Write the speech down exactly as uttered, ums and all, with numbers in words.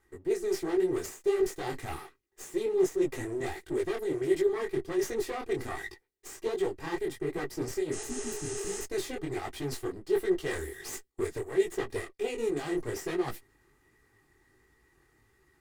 Business running with Stamps dot com. Seamlessly connect with every major marketplace and shopping cart. Schedule package pickups and see the shipping options from different carriers with rates up to eighty-nine percent off.